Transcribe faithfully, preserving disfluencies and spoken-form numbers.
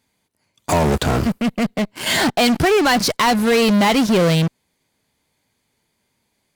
All the time. And pretty much every meta-healing